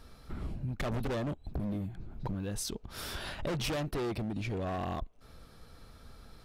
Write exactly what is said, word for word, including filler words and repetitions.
un capotreno, quindi come adesso, e gente che mi diceva